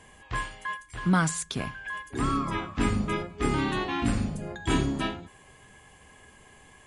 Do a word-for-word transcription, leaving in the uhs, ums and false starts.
Maschie.